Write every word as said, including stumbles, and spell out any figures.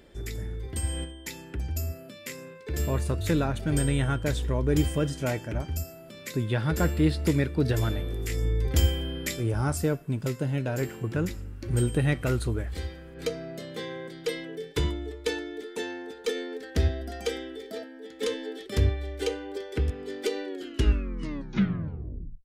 और सबसे लास्ट में मैंने यहाँ का स्ट्रॉबेरी फज ट्राई करा, तो यहाँ का टेस्ट तो मेरे को जमा नहीं। तो यहाँ से अब निकलते हैं डायरेक्ट होटल, मिलते हैं कल सुबह।